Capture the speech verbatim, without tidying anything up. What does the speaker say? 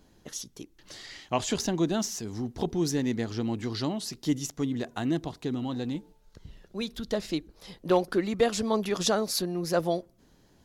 Merci. Alors sur Saint-Gaudens, vous proposez un hébergement d'urgence qui est disponible à n'importe quel moment de l'année ? Oui, tout à fait. Donc l'hébergement d'urgence, nous avons